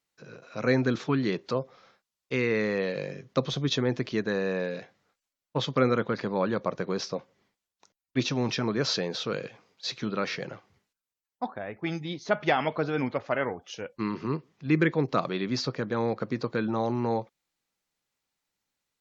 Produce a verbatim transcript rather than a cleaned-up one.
rende il foglietto e dopo semplicemente chiede: posso prendere quel che voglio, a parte questo? Ricevo un cenno di assenso e si chiude la scena. Ok, quindi sappiamo cosa è venuto a fare Roach. Mm-hmm. Libri contabili, visto che abbiamo capito che il nonno